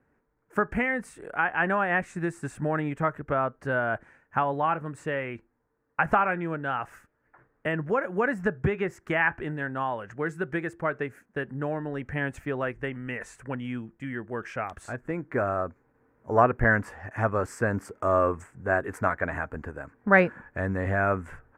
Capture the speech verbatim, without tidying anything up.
For parents, I, I know I asked you this this morning. You talked about uh, how a lot of them say, I thought I knew enough. And what what is the biggest gap in their knowledge? Where's the biggest part they that normally parents feel like they missed when you do your workshops? I think uh, a lot of parents have a sense of that it's not going to happen to them. Right. And they have